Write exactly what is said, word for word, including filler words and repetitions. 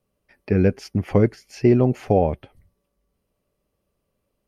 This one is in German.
Der letzten Volkszählung fort.